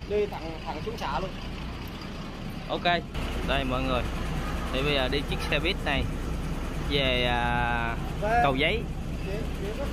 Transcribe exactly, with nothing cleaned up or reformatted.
Đi thẳng thẳng xuống xã luôn. Ok, đây mọi người. Thì bây giờ đi chiếc xe buýt này về à, Cầu Giấy.